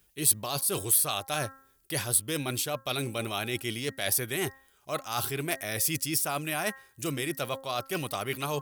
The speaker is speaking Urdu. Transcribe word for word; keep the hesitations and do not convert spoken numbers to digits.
اس بات سے غصہ آتا ہے کہ حسبِ منشاء پلنگ بنوانے کے لیے پیسے دیں اور آخر میں ایسی چیز سامنے آئے جو میری توقعات کے مطابق نہ ہو۔